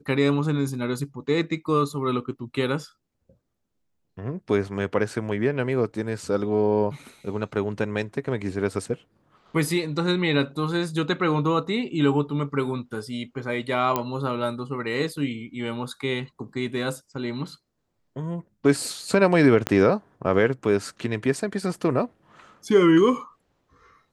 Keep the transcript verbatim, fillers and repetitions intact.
¿Qué haríamos en escenarios hipotéticos sobre lo que tú quieras? Ujú, pues me parece muy bien, amigo. ¿Tienes algo, alguna pregunta en mente que me quisieras hacer? Pues sí, entonces mira, entonces yo te pregunto a ti y luego tú me preguntas y pues ahí ya vamos hablando sobre eso y, y vemos qué, con qué ideas salimos. Mm, Pues suena muy divertido. A ver, pues quien empieza, empiezas tú, ¿no? Sí, amigo.